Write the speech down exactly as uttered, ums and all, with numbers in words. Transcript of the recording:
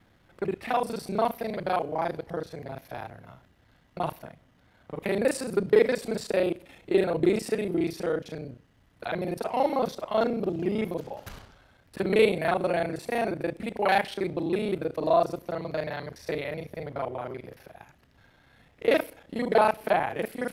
but it tells us nothing about why the person got fat or not. Nothing. Okay, and this is the biggest mistake in obesity research, and I mean, it's almost unbelievable to me, now that I understand it, that people actually believe that the laws of thermodynamics say anything about why we get fat. If you got fat, if you're